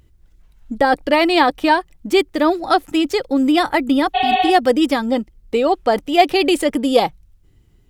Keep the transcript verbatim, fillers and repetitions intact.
डाक्टरै ने आखेआ जे त्र'ऊं हफ्तें च उं'दियां हड्डियां परतियै बधी जाङन ते ओह् परतियै खेढी सकदी ऐ।